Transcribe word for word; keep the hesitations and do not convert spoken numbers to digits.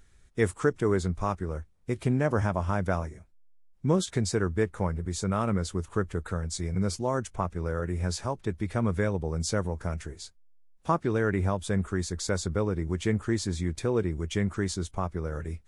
If crypto isn't popular, it can never have a high value. Most consider Bitcoin to be synonymous with cryptocurrency, and this large popularity has helped it become available in several countries. Popularity helps increase accessibility, which increases utility, which increases popularity,